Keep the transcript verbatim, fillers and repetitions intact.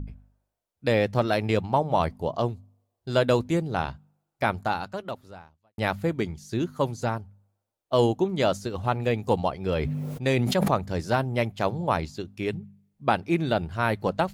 Để thuật lại niềm mong mỏi của ông, lời đầu tiên là cảm tạ các độc giả và nhà phê bình xứ không gian. Âu cũng nhờ sự hoan nghênh của mọi người nên trong khoảng thời gian nhanh chóng ngoài dự kiến, bản in lần hai của tác